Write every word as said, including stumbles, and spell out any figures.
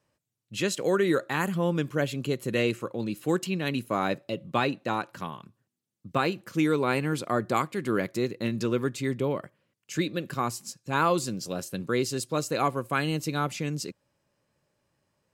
Just order your at-home impression kit today for only fourteen ninety-five at Byte dot com. Byte clear liners are doctor-directed and delivered to your door. Treatment costs thousands less than braces, plus they offer financing options.